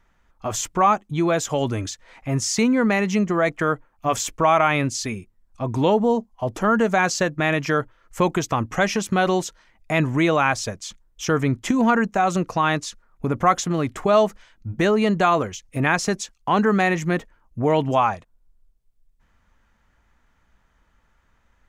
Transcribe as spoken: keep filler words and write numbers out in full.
of Sprott U S Holdings and Senior Managing Director of Sprott I N C, a global alternative asset manager focused on precious metals and real assets, serving two hundred thousand clients with approximately twelve billion dollars in assets under management worldwide.